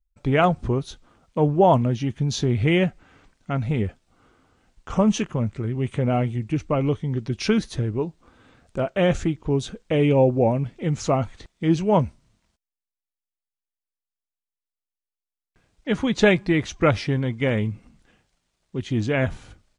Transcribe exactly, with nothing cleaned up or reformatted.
the output are one, as you can see here and here. Consequently, we can argue just by looking at the truth table that f equals a or one in fact is one. If we take the expression again, which is f